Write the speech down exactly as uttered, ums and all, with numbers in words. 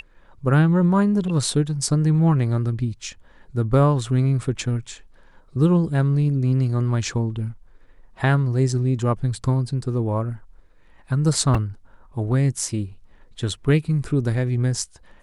But I am reminded of a certain Sunday morning on the beach, the bells ringing for church, little Emily leaning on my shoulder, Ham lazily dropping stones into the water, and the sun, away at sea, just breaking through the heavy mist